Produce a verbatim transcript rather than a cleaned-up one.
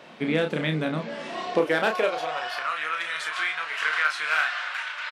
Tremenda, ¿no? Porque además creo que fue lo merece, ¿no? Yo lo dije en ese tuit, ¿no? Que creo que la ciudad